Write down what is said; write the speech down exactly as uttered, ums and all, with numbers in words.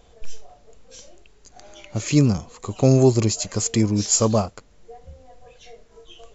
афина в каком возрасте кастрируют собак